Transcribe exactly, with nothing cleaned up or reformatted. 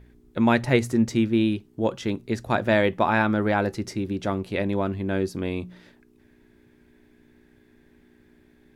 My taste in T V watching is quite varied, but I am a reality T V junkie. Anyone who knows me